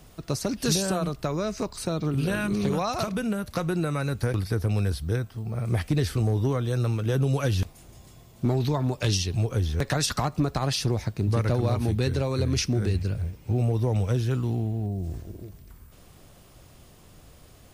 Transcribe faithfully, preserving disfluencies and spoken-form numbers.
اتصلتش صار التوافق صار الحوار؟ تقابلنا تقابلنا معناتها ثلاثة مناسبات وما حكيناش في الموضوع لأنه لأنه مؤجل. موضوع مؤجل مؤجل لك علاش قعدت ما تعرفش روحك انت توا مبادرة ولا مش مبادرة؟ هو موضوع مؤجل و